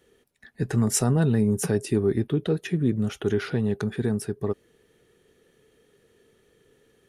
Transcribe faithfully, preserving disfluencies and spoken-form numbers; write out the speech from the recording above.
Это национальная инициатива, и тут очевидно, что решения Конференции по